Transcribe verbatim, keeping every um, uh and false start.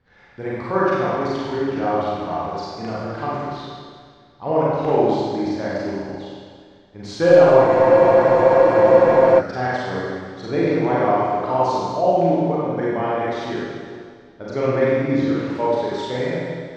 that encourage companies to create jobs and profits in other countries. I want to close these tax loopholes. Instead, I want to get a tax rate so they can write off the cost of all new equipment they buy next year. That's going to make it easier for folks to expand